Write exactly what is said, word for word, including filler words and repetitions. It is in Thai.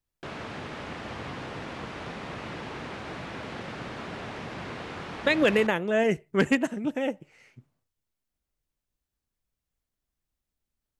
แม่งเหมือนในหนังเลยเหมือนในหนังเลย